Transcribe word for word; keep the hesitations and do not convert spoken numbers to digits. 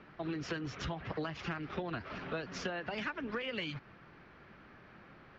Tomlinson's top left-hand corner, but uh, they haven't really